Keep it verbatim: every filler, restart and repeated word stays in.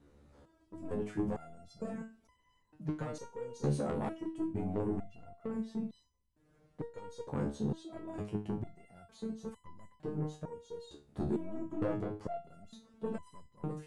military violence there. The consequences are likely to be more regional crises. The consequences are likely to be the absence of collective responses to the new global problems that affect all of